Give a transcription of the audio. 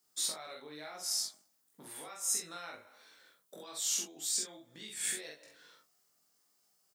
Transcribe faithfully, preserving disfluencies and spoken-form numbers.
Saara, Goiás, vacinar com a sua, o seu Bifet